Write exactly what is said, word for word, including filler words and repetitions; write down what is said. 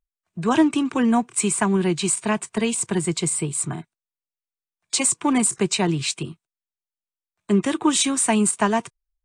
Doar în timpul nopții s-au înregistrat treisprezece seisme. Ce spune specialiștii? În Târgu Jiu s-a instalat